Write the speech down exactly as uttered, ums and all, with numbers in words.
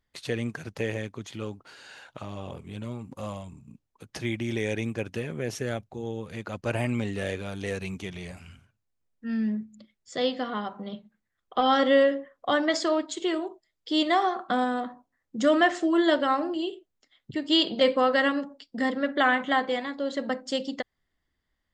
Texturing करते हैं कुछ लोग, you know three D layering करते हैं, वैसे आपको एक अपर हैंड मिल जाएगा लेयरिंग के लिए। हम्म, सही कहा आपने। और और मैं सोच रही हूँ कि ना अ, जो मैं फूल लगाऊंगी, क्योंकि देखो अगर हम घर में प्लांट लाते हैं ना तो उसे बच्चे की